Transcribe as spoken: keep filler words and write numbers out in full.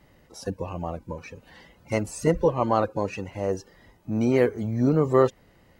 simple harmonic motion. Hence, simple harmonic motion has near universal